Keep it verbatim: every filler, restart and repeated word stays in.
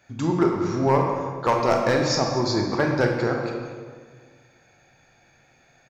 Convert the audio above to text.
Double voit quant à elle s'imposer Brenda Kirk.